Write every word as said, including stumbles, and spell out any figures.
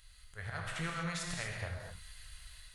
Perhaps you were mistaken.